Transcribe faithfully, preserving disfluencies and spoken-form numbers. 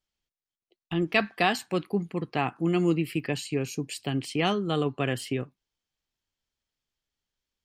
En cap cas pot comportar una modificació substancial de l'operació.